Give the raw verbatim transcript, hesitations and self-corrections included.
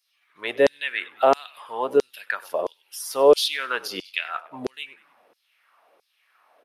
މިދެންނެވި އާ ހޯދުންތަކަށް ފަހު ސޯޝިއޮލޮޖީގައި މުޅިން